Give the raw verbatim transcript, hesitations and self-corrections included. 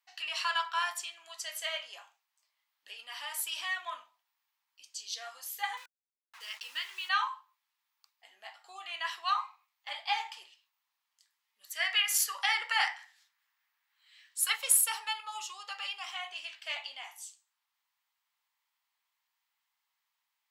شكل حلقات متتالية بينها سهام. اتجاه السهم دائما من المأكول نحو الآكل. نتابع السؤال باء. صف السهم الموجود بين هذه الكائنات.